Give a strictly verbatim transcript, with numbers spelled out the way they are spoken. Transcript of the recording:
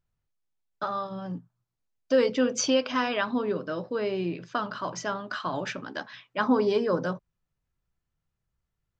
嗯，对，就切开，然后有的会放烤箱烤什么的，然后也有的